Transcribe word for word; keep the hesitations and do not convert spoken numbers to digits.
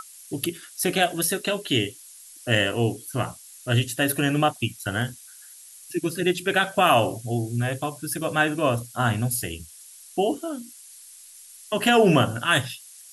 O que você quer, você quer o quê? É, ou, sei lá, a gente tá escolhendo uma pizza, né? Você gostaria de pegar qual? Ou, né, qual que você go- mais gosta? Ai, não sei. Porra, qualquer uma. Ai,